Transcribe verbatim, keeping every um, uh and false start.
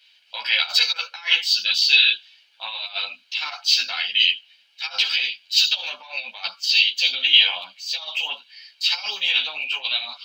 OK 啊，这个 I 指的是呃它是哪一列，它就可以自动的帮我们把这这个列啊是要做插入列的动作呢，